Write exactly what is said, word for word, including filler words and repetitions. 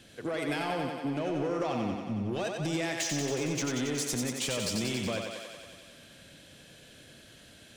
Right now, no word on what the actual injury is to Nick Chubb's knee, but